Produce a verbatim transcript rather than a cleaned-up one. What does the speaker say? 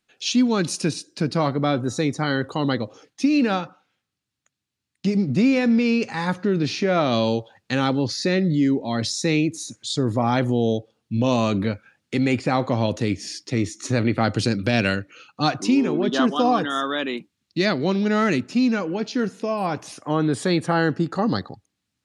She wants to, to talk about the Saints hiring Carmichael. Tina, D M me after the show, and I will send you our Saints survival mug. It makes alcohol taste taste seventy-five percent better. Uh, Tina, Ooh, what's your thoughts? We got one winner already. Yeah, one winner already. Tina, what's your thoughts on the Saints hiring Pete Carmichael?